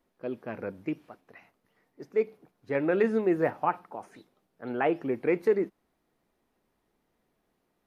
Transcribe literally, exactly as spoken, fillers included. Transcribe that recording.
कल का रद्दी पत्र है। इसलिए journalism is a hot coffee and like literature is